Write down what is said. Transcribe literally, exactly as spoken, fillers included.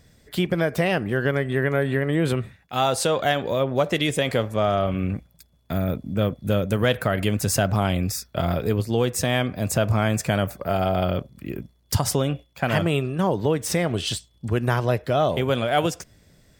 keeping that Tam. You're gonna you're gonna you're gonna use him. Uh, so, and uh, what did you think of um, uh, the the the red card given to Seb Hines? Uh, it was Lloyd Sam and Seb Hines kind of uh, tussling. Kind of. I mean, no, Lloyd Sam was just would not let go. He wouldn't. I was